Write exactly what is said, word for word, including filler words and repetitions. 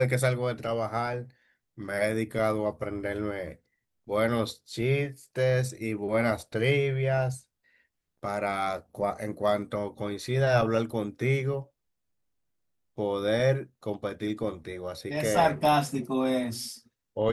Desde que salgo de trabajar, me he dedicado a aprenderme buenos chistes y buenas trivias para cua- en cuanto coincida hablar contigo, poder competir contigo. Así Qué que sarcástico es. hoy